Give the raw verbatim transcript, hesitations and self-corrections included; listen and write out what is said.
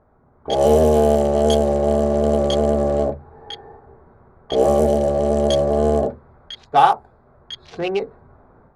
Stop, sing it,